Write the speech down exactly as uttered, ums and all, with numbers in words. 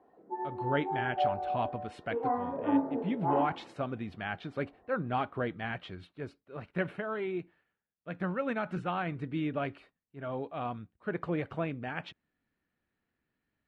a great match on top of a spectacle. And if you've watched some of these matches, like, they're not great matches. Just, like, they're very, like, they're really not designed to be, like, you know, um, critically acclaimed matches.